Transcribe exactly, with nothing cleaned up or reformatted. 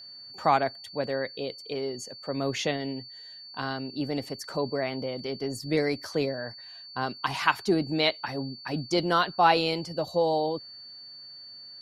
product, whether it is a promotion, um, even if it's co-branded, it is very clear. Um, I have to admit, I I did not buy into the whole